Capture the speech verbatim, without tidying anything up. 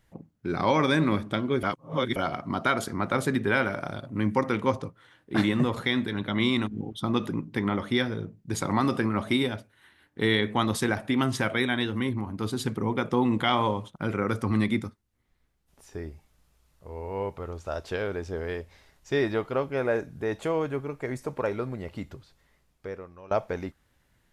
La orden o están codificados para matarse, matarse literal, a- no importa el costo, hiriendo gente en el camino, usando te- tecnologías, desarmando tecnologías. Eh, cuando se lastiman se arreglan ellos mismos, entonces se provoca todo un caos alrededor de estos muñequitos. Sí. Oh, pero está chévere, se ve. Sí, yo creo que, la- de hecho, yo creo que he visto por ahí los muñequitos, pero no la película.